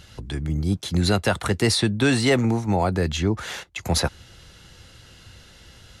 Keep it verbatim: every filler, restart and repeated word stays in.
de Munich qui nous interprétait ce deuxième mouvement adagio du concert.